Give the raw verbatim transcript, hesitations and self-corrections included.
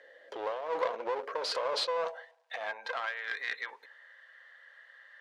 blog on WordPress also, and I it, it,